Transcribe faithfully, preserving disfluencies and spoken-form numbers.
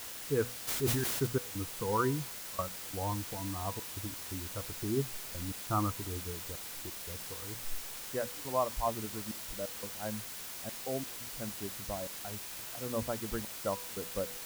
if if you're interested in the story, but long form novel isn't really your cup of tea, then this comic will do a great job with that story. Yeah, there's a lot of positive reviews for that book. I'm I'm almost tempted to buy it. I I don't know if I could bring myself to it, but